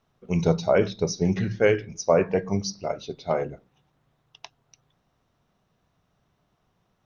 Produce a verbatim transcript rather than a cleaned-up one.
Unterteilt das Winkelfeld in zwei deckungsgleiche Teile.